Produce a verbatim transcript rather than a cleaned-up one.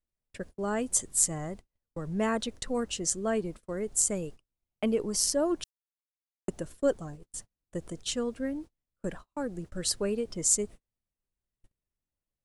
Electric lights, it said, were magic torches lighted for its sake, and it was so charged with the footlights that the children could hardly persuade it to sit.